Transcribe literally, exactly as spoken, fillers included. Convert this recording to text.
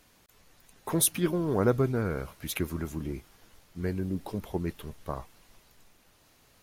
Conspirons, à la bonne heure, puisque vous le voulez, mais ne nous compromettons pas.